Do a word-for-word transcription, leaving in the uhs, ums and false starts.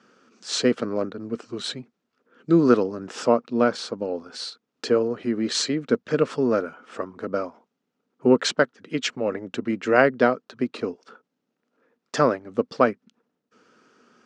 safe in London with Lucy, knew little and thought less of all this, till he received a pitiful letter from Gabelle, who expected each morning to be dragged out to be killed, telling of the plight